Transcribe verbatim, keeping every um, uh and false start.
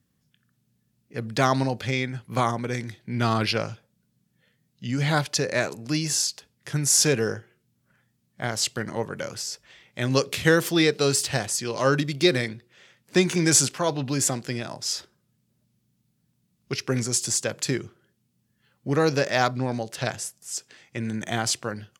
abdominal pain, vomiting, nausea, you have to at least consider aspirin overdose and look carefully at those tests. You'll already be getting thinking this is probably something else. Which brings us to step two. What are the abnormal tests in an aspirin